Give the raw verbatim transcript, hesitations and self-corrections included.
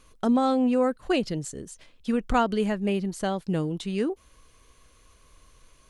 among your acquaintances, he would probably have made himself known to you?"